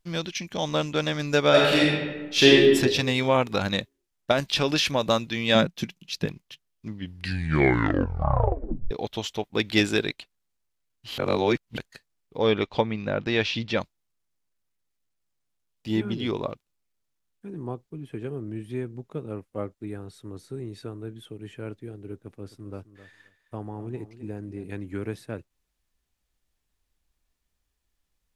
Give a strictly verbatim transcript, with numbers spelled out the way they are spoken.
yapmıyordu çünkü onların döneminde belki şey seçeneği vardı hani ben çalışmadan dünya Türk işte bir dünyaya e, otostopla gezerek karalayıp öyle komünlerde yaşayacağım Yani diyebiliyorlar. yani makbulü söyleyeceğim ama müziğe bu kadar farklı yansıması insanda bir soru işareti uyandırıyor kafasında. Tamamıyla etkilendiği yani yöresel.